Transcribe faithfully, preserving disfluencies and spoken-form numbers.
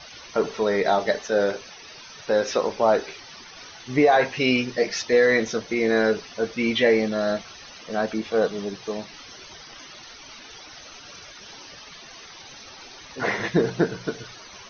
hopefully I'll get to the sort of like V I P experience of being a, a D J in a in Ibiza. That'd be really cool.